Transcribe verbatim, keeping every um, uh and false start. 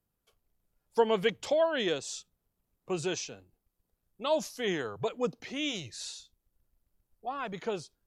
from a victorious position. No fear, but with peace. Why? Because